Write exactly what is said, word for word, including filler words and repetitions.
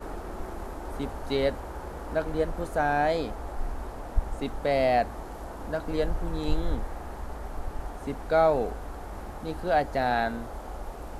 สิบเจ็ดนักเรียนผู้ชายสิบแปดนักเรียนผู้หญิงสิบเก้านี่คืออาจารย์